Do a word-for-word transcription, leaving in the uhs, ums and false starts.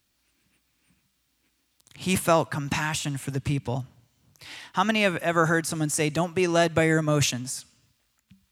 He felt compassion for the people. How many have ever heard someone say, don't be led by your emotions?